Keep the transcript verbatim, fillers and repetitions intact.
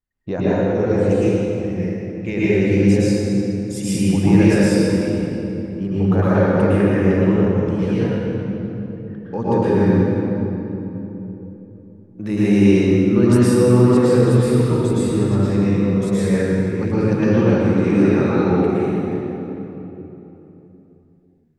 Ya, pero elegir, eh, ¿qué elegirías si pudieras eh, invocar a cualquier criatura o entidad o tener de nuestro, ya sea los psicólogos y demás, eh, no sé, pues tener una habilidad o que